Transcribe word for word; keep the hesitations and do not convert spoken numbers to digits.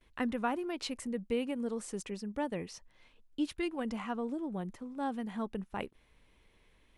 I'm dividing my chicks into big and little sisters and brothers, each big one to have a little one to love and help and fight.